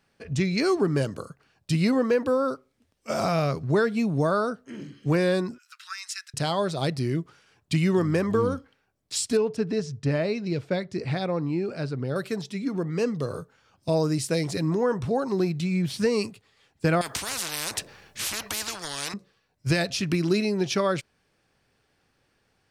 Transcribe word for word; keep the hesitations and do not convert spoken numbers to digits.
Do you remember? Do you remember uh, where you were when the planes hit the towers? I do. Do you remember mm. still to this day the effect it had on you as Americans? Do you remember all of these things? And more importantly, do you think that our president should be the one that should be leading the charge?